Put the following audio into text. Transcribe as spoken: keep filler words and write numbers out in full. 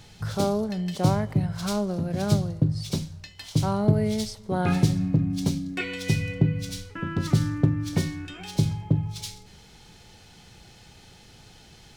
Cold and dark and hollow, it always, always blind.